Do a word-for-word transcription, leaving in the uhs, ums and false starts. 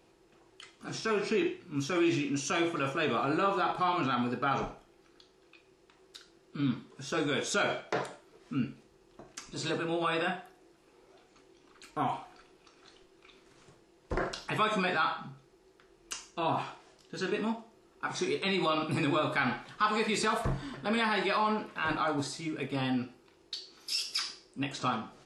It's so cheap and so easy and so full of flavour. I love that Parmesan with the basil. Mmm, it's so good. So, mm, just a little bit more whey there. Oh. If I can make that, oh, just a bit more. Absolutely anyone in the world can. Have a go for yourself. Let me know how you get on, and I will see you again next time.